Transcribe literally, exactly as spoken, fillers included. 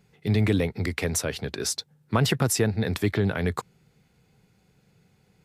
in den Gelenken gekennzeichnet ist. Manche Patienten entwickeln eine